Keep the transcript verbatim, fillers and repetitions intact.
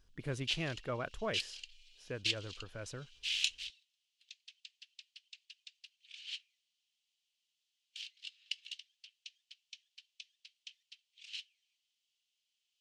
"Because he can't go at twice," said the other professor.